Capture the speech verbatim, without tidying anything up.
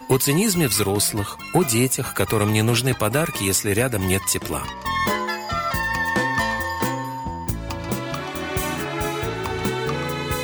о цинизме взрослых, о детях, которым не нужны подарки, если рядом нет тепла.